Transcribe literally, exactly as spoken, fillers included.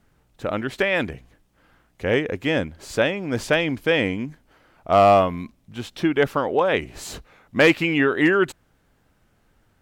to understanding. Okay, again, saying the same thing, um, just two different ways. Making your ear